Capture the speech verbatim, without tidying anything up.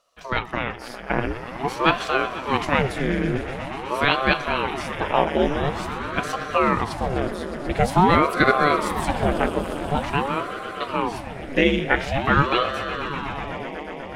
Red flags. Left side, we're trying to find red flags that are almost as clear as follows. Because roads get roads to contact with the watch number, because they actually are built